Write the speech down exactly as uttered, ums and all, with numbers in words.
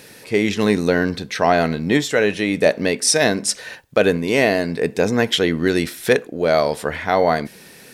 occasionally learn to try on a new strategy that makes sense, but in the end, it doesn't actually really fit well for how I'm